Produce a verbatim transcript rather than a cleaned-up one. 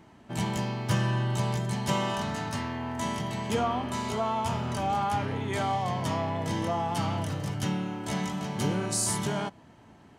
Jobbar jag alla.